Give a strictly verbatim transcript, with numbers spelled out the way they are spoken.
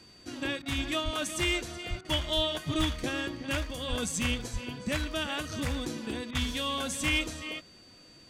نیازی با آبرو کن نبازی دل من خون نیازی